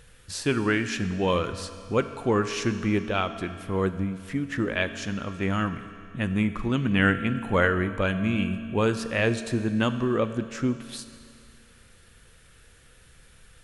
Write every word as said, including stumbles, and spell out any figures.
Consideration was what course should be adopted for the future action of the army, and the preliminary inquiry by me was as to the number of the troops